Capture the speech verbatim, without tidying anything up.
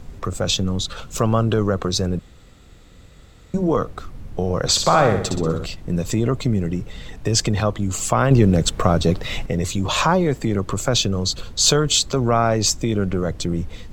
professionals from underrepresented. You work or aspire to work in the theater community, this can help you find your next project. And if you hire theater professionals, search the Rise Theater Directory